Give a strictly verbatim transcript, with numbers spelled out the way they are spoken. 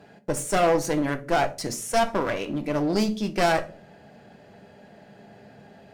the cells in your gut to separate, and you get a leaky gut,